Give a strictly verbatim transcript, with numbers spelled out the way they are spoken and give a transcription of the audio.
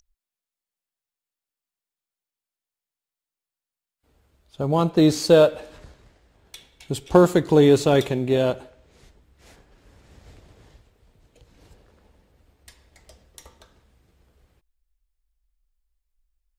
So I want these set as perfectly as I can get.